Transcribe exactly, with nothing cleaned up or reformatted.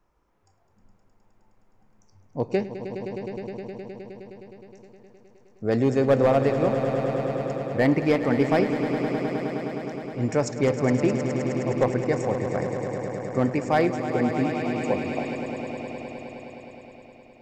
Okay, values एक बार दोबारा देख लो। रेंट की है पच्चीस, इंटरेस्ट की है बीस और प्रॉफिट की है पैंतालीस। पच्चीस, बीस, पैंतालीस।